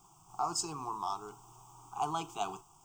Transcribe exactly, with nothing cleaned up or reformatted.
I would say more moderate. I like that with